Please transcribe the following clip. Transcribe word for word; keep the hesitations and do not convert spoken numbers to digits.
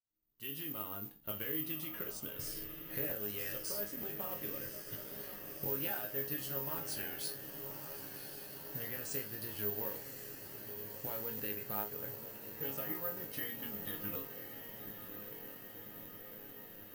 Digimon, A Very Digi Christmas. Hell yes. Surprisingly popular. Well, yeah, they're digital monsters. They're gonna save the digital world. Why wouldn't they be popular? Because are you ready to change into digital?